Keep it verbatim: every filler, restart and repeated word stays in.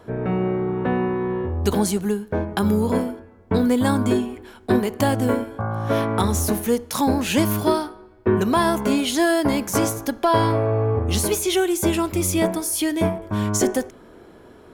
De grands yeux bleus, amoureux, on est lundi, on est à deux. Un souffle étrange et froid, le mardi je n'existe pas. Je suis si jolie, si gentille, si attentionnée, c'est à